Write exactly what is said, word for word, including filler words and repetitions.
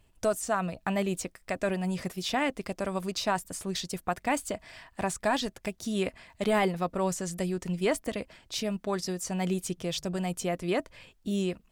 тот самый аналитик, который на них отвечает и которого вы часто слышите в подкасте, расскажет, какие реально вопросы задают инвесторы, чем пользуются аналитики, чтобы найти ответ, и